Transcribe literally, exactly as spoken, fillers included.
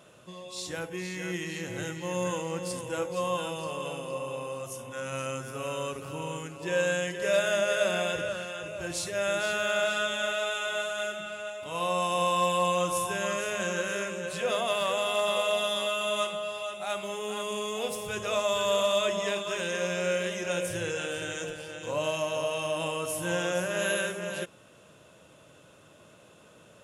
شبیه مجتباست نزار خون جگر بشم قاسم جان عمو فدای غیرت قاسم